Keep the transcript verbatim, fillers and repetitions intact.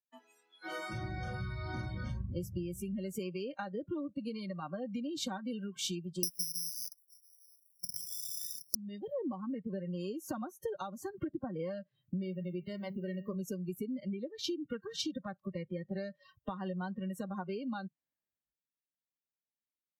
S B S Sinhala සේවයේ අද ප්‍රවෘත්තිගෙන එන මම දිනේෂා දිල්රුක්ෂී විජේසූරිය. මෙවර මහ මැතිවරණයේ සමස්ත අවසන් ප්‍රතිඵලය මේ වන විට මැතිවරණ කොමිසම විසින් නිල වශයෙන් ප්‍රකාශයට පත් කොට ඇති අතර පහළ මන්ත්‍රණ සභාවේ